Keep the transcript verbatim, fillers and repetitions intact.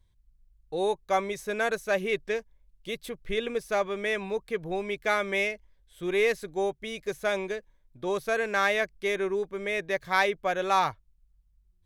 ओ commissioner सहित किछु फिल्मसबमे मुख्य भूमिकामे सुरेश गोपीक सङ्ग दोसर नायक केर रूपमे देखाइ पड़लाह।